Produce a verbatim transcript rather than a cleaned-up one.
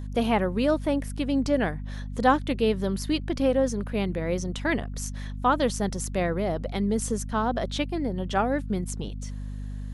They had a real Thanksgiving dinner. The doctor gave them sweet potatoes and cranberries and turnips. Father sent a spare rib, and Missus Cobb a chicken and a jar of mincemeat.